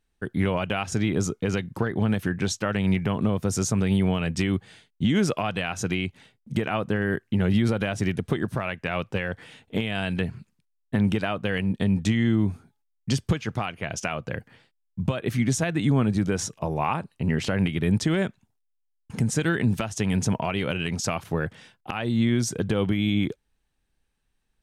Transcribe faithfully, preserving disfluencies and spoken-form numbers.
you know, Audacity is, is a great one. If you're just starting and you don't know if this is something you want to do, use Audacity, get out there, you know, use Audacity to put your product out there and, and get out there and, and do, just put your podcast out there. But if you decide that you want to do this a lot and you're starting to get into it, consider investing in some audio editing software. I use Adobe